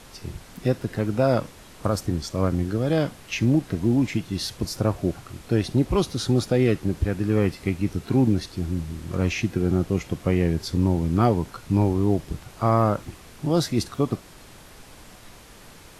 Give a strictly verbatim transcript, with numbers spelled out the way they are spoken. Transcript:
Это когда, простыми словами говоря, чему-то вы учитесь с подстраховкой. То есть не просто самостоятельно преодолеваете какие-то трудности, рассчитывая на то, что появится новый навык, новый опыт, а у вас есть кто-то,